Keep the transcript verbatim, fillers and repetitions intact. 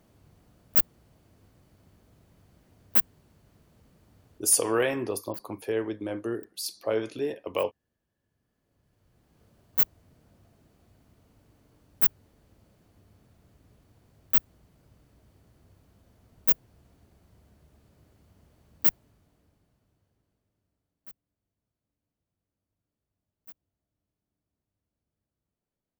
The sovereign does not confer with members privately about